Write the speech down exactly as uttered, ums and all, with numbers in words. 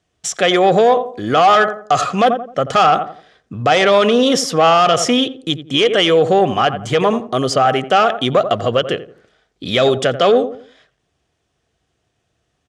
स्कयोः Lord Ahmad तथा बैरोनी स्वारसी इत्येतयोः माध्यमम् अनुसारिता इव अभवत्। यौ च तौ